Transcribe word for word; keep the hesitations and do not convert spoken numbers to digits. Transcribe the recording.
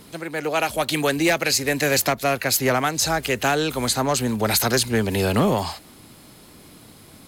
En primer lugar a Joaquín Buendía, presidente de Startup Castilla-La Mancha. ¿Qué tal? ¿Cómo estamos? Bien, buenas tardes, bienvenido de nuevo.